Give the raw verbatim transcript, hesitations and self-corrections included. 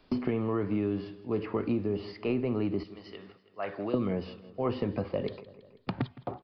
mainstream reviews which were either scathingly dismissive, like Wilmer's, or sympathetic.